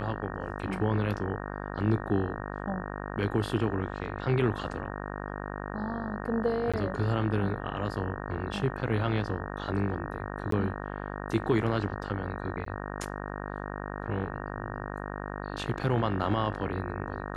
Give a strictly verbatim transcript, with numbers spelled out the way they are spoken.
하고 뭐 이렇게 음. 조언을 해도 안 듣고 어. 매골수적으로 이렇게 한 길로 가더라. 아, 근데 그래서 그 사람들은 알아서 음, 실패를 향해서 가는 건데 그걸 딛고 일어나지 못하면 그게 그런 실패로만 남아버리는 거니까.